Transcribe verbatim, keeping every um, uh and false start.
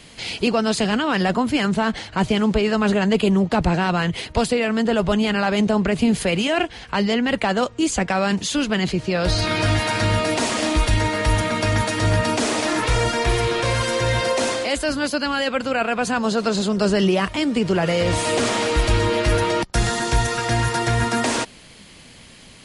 Y cuando se ganaban la confianza, hacían un pedido más grande que nunca pagaban. Posteriormente lo ponían a la venta a un precio inferior al del mercado y sacaban sus beneficios. Este es nuestro tema de apertura. Repasamos otros asuntos del día en titulares.